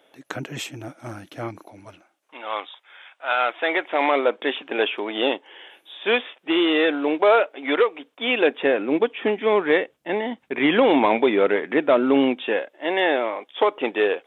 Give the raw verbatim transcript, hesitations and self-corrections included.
컨디션은 그냥 공부를. 아, 생각 정말 프레시들 쇼예. 수스디 롱바 유럽 끼라체 롱바 춘중레 아니 릴롱 망보 요레 레다 롱체 아니 소틴데